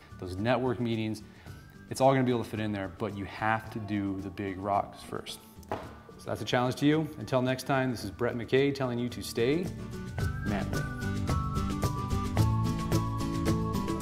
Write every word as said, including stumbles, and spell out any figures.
those network meetings, it's all gonna be able to fit in there, but you have to do the big rocks first. So that's a challenge to you. Until next time, this is Brett McKay telling you to stay manly.